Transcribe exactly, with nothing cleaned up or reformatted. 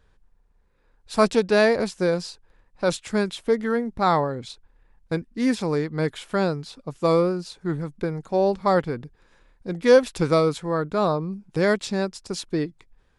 Such a day as this has transfiguring powers, and easily makes friends of those who have been cold-hearted, and gives to those who are dumb their chance to speak.